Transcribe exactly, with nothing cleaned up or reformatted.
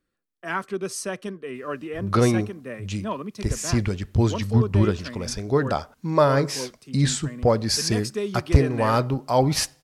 After the second day, or the end of the second day. de no, tecido adiposo de gordura, a gente começa a engordar. Mas isso pode ser atenuado ao extremo.